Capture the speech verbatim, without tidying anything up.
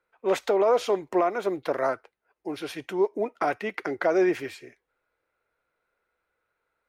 Les teulades són planes amb terrat, on se situa un àtic en cada edifici.